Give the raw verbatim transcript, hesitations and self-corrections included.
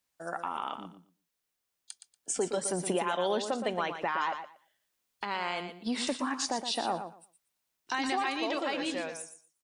um, Sleepless, Sleepless in, in Seattle, Seattle or something, something like, like that. that. And you should watch that show. I know. I need to. I need. Shows.